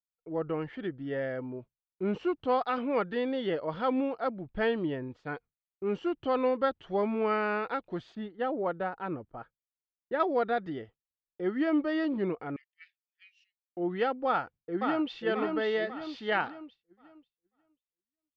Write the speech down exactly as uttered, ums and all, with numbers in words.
wɔ dɔnhwere biara mu. Nsutɔ ahoɔden ne yɛ ɔha mu abu pɛn mmiɛnsa. Nsutɔ no bɛtoa mu a akɔsi yɛwɔda anɔpa. Yɛwɔda deɛ, ewiem bɛyɛ nwunu anɔpa. Owia bɔ a, ewiem hyeɛ no bɛyɛ hyeɛ a